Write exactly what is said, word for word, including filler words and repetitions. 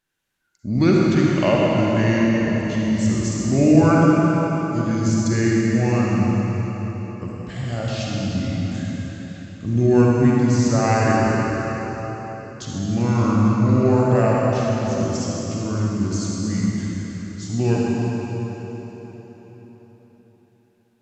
lifting up the name of Jesus. Lord, it is day one of Passion Week. Lord, we desire to learn more about Jesus during this week. So Lord,